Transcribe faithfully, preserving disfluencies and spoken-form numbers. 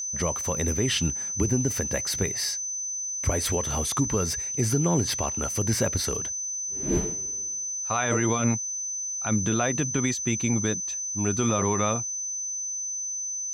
drug for innovation within the fintech space. PricewaterhouseCoopers is the knowledge partner for this episode. Hi everyone. I'm delighted to be speaking with Mridul Arora.